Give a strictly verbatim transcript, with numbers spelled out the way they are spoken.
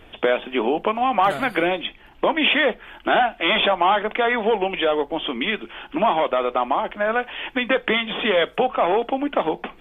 peças de roupa numa máquina é. grande. Vamos encher, né? Enche a máquina, porque aí o volume de água consumido numa rodada da máquina, ela independe se é pouca roupa ou muita roupa.